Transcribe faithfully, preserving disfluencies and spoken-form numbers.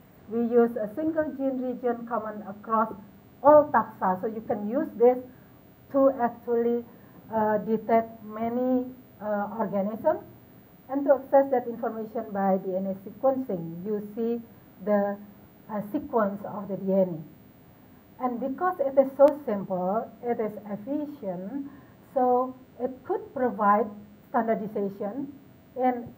we use a single gene region common across all taxa. So you can use this to actually uh, detect many uh, organisms. And to access that information by D N A sequencing, you see the uh, sequence of the D N A. And because it is so simple, it is efficient, so it could provide standardization in